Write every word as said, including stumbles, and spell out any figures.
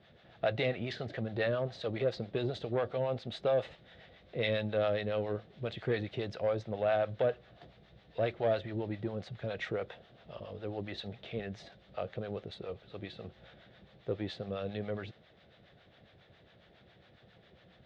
Uh, Dan Eastland's coming down, so we have some business to work on, some stuff, and uh, you know, we're a bunch of crazy kids always in the lab. But likewise, we will be doing some kind of trip. Uh, there will be some canids uh, coming with us, though, because there'll be some there'll be some uh, new members.